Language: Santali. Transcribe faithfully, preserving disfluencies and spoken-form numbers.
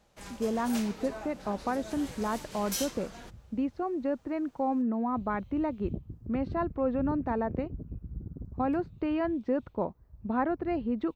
ᱜᱮᱞᱟᱝ ᱢᱩᱪᱟᱹᱫ ᱥᱮᱫ ᱚᱯᱟᱨᱮᱥᱚᱱ ᱯᱷᱞᱟᱰ ᱚᱨᱡᱚᱛᱮ ᱫᱤᱥᱚᱢ ᱡᱟᱹᱛᱨᱮᱱ ᱠᱚᱢ ᱱᱚᱣᱟ ᱵᱟᱹᱲᱛᱤ ᱞᱟᱹᱜᱤᱫ ᱢᱮᱥᱟᱞ ᱯᱨᱚᱡᱚᱱᱚᱱ ᱛᱟᱞᱟᱛᱮ ᱦᱚᱞᱥᱴᱮᱭᱱ ᱡᱟᱹᱛ ᱠᱚ ᱵᱷᱟᱨᱚᱛ ᱨᱮ ᱦᱤᱡᱩᱜ